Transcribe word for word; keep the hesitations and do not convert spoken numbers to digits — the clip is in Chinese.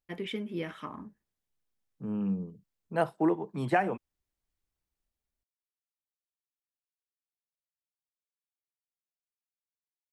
对身体也好。嗯，那胡萝卜，你家有？